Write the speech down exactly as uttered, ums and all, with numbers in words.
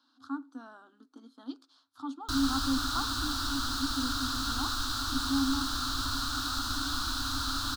emprunte euh, le téléphérique. Franchement, je ne me rappelle pas si je suis téléphérique là.